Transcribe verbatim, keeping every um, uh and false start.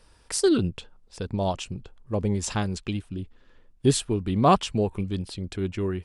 "Excellent," said Marchmont, rubbing his hands gleefully. "This will be much more convincing to a jury